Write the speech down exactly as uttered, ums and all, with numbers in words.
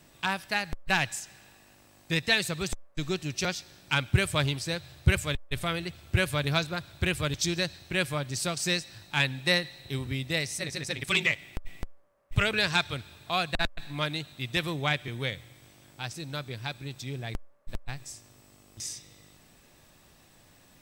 After that, the time he's supposed to go to church and pray for himself, pray for the family, pray for the husband, pray for the children, pray for the success, and then it will be there, sell it, sell it, sell it, falling there. Problem happened. All that money, the devil wipe away. Has it not been happening to you like that?